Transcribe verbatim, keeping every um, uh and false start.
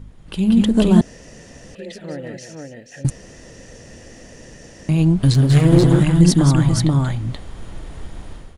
Came to the land as a man of his mind.